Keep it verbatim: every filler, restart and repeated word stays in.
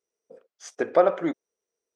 C'était pas la plus